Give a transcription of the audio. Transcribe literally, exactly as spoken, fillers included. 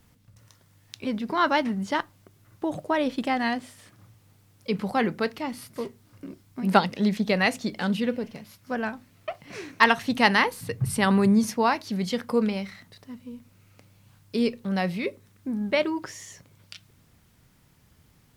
Et du coup, on va parler de déjà pourquoi les filles canasses. Et pourquoi le podcast. Oh, oui. Enfin, les filles canasses qui induit le podcast. Voilà. Alors, filles canasses, c'est un mot niçois qui veut dire commère. Tout à fait. Et on a vu Bellux.